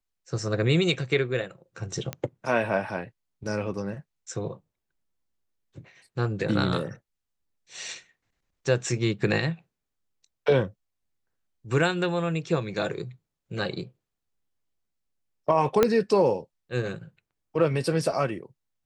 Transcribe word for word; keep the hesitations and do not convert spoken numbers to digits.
そうそう、なんか耳にかけるぐらいの感じの。はいはいはい。なるほどね。そう。なんだよな。いいね。じゃあ次行くね。うん。ブランド物に興味がある？ない？ああ、これで言うと、うん。俺はめちゃめちゃあるよ。